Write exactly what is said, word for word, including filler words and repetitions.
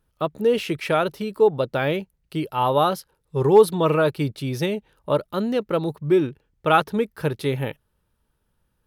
अपने शिक्षार्थी को बताएँ कि आवास, रोजमर्रा की चीजें और अन्य प्रमुख बिल प्राथमिक खर्चे हैं।